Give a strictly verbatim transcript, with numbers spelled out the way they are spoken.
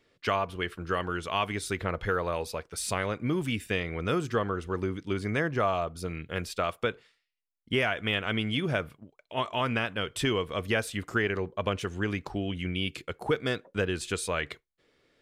jobs away from drummers, obviously kind of parallels like the silent movie thing when those drummers were lo- losing their jobs and, and stuff. But yeah, man, I mean, you have, on, on that note too, of, of yes, you've created a, a bunch of really cool, unique equipment that is just like